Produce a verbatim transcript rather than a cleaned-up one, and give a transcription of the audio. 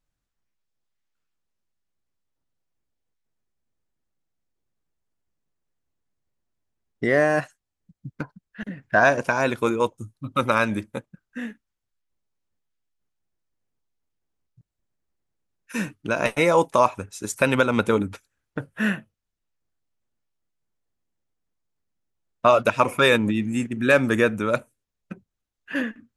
ياه. تعالي تعالي خدي قطة انا عندي. لا هي قطة واحدة بس، استني بقى لما تولد. اه ده حرفيا دي دي, دي بلان بجد بقى.